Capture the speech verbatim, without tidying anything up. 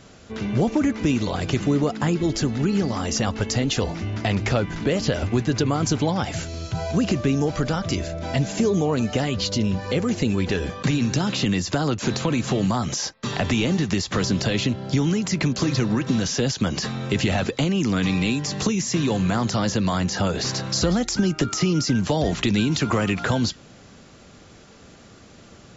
What would it be like if we were able to realise our potential and cope better with the demands of life? We could be more productive and feel more engaged in everything we do. The induction is valid for twenty-four months. At the end of this presentation, you'll need to complete a written assessment. If you have any learning needs, please see your Mount Isa Minds host. So let's meet the teams involved in the integrated comms